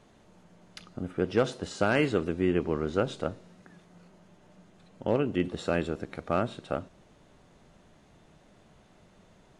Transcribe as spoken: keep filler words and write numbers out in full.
And if we adjust the size of the variable resistor, or indeed the size of the capacitor,